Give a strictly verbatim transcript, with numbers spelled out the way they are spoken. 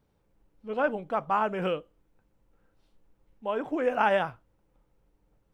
แล้วก็ให้ผมกลับบ้านไปเถอะหมอจะคุยอะไรอ่ะ